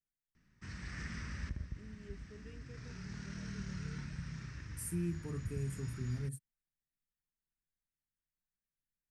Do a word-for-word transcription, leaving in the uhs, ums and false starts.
¿Y usted lo intenta buscar originalmente? Sí, porque sufrí una lesión